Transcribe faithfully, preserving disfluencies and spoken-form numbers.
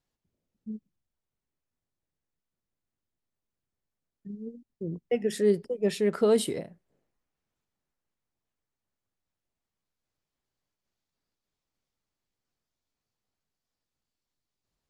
嗯，这个是这个是科学。